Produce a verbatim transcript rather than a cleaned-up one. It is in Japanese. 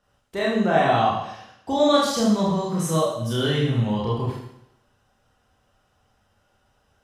ってんだよ。小町ちゃんの方こそずいぶん男ふ